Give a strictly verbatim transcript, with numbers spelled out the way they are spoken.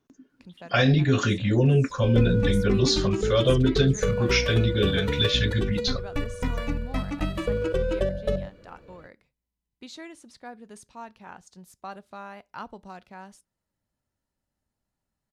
Einige Regionen kommen in den Genuss von Fördermitteln für rückständige ländliche Gebiete. Be sure to subscribe to this podcast in Spotify, Apple Podcasts,